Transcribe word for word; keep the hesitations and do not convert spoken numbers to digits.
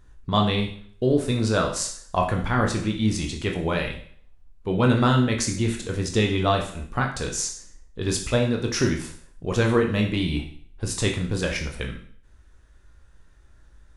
Money, all things else, are comparatively easy to give away. But when a man makes a gift of his daily life and practice, it is plain that the truth, whatever it may be, has taken possession of him.